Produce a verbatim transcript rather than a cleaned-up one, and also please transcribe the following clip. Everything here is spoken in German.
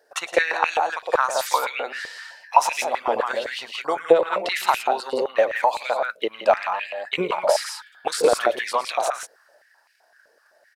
Artikel, alle Podcast-Folgen, außerdem meine wöchentliche Kolumne und die Verlosung der Woche in deine Inbox. Muss natürlich sonntags